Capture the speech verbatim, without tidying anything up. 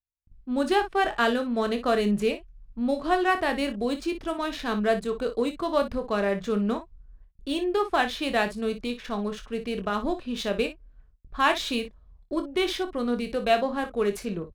মুজাফফর আলম মনে করেন যে মুঘলরা তাদের বৈচিত্র্যময় সাম্রাজ্যকে ঐক্যবদ্ধ করার জন্য ইন্দো ফার্সি রাজনৈতিক সংস্কৃতির বাহক হিসাবে ফার্সির উদ্দেশ্যপ্রণোদিত ব্যবহার করেছিল।